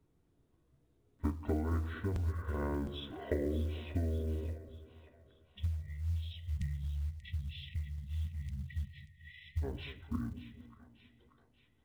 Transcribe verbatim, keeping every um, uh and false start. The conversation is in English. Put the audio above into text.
The collection has also a street